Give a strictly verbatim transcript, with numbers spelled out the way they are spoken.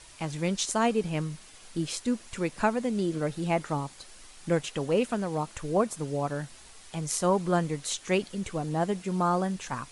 As Wrench sighted him, he stooped to recover the needler he had dropped, lurched away from the rock towards the water, and so blundered straight into another Jumalan trap.